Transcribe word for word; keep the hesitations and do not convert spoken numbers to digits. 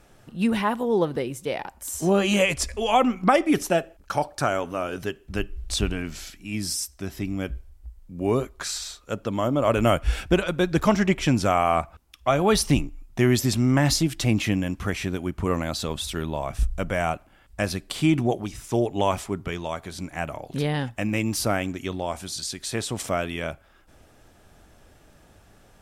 You have all of these doubts. Well, yeah, it's well, I'm, maybe it's that cocktail, though, that, that sort of is the thing that works at the moment. I don't know. But, but the contradictions are, I always think there is this massive tension and pressure that we put on ourselves through life about, as a kid, what we thought life would be like as an adult. Yeah. And then saying that your life is a success or failure